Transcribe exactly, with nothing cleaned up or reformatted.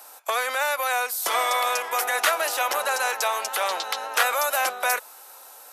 Hoy me voy al sol porque yo me llamo desde el downtown. Debo despertar.